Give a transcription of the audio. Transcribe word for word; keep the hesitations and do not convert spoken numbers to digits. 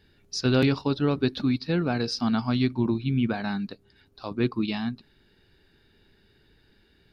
صدای خود را به توییتر و رسانه‌های گروهی میبرند تا بگویند